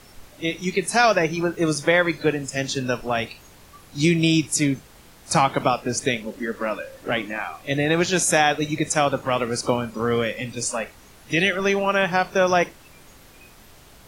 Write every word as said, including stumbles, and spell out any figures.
it, you could tell that he was. It was very good intention of like, you need to talk about this thing with your brother right now. And then it was just sad that like, you could tell the brother was going through it and just like didn't really want to have to like